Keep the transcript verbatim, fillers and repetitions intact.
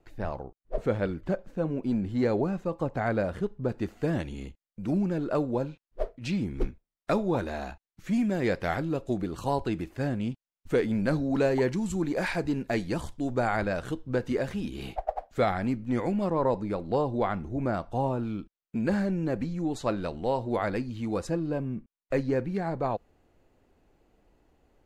أكثر، فهل تأثم إن هي وافقت على خطبة الثاني دون الأول؟ جيم. أولا، فيما يتعلق بالخاطب الثاني فإنه لا يجوز لأحد أن يخطب على خطبة أخيه، فعن ابن عمر رضي الله عنهما قال: نهى النبي صلى الله عليه وسلم أن يبيع بعض